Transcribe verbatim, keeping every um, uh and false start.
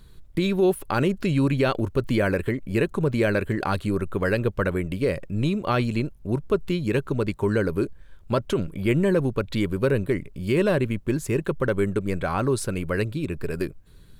டிஓஃப் அனைத்து யூரியா உற்பத்தியாளர்கள், இறக்குமதியாளர்கள் ஆகியோருக்கு வழங்கப்பட வேண்டிய நீம் ஆயிலின் உற்பத்தி இறக்குமதி கொள்ளளவு மற்றும் எண்ணளவு பற்றிய விவரங்கள் ஏல அறிவிப்பில் சேர்க்கப்பட வேண்டும் என்ற ஆலோசனை வழங்கி இருக்கிறது.